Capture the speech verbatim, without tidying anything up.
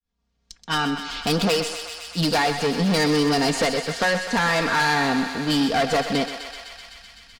Um, in case you guys didn't hear me when I said it the first time, um, we are definitely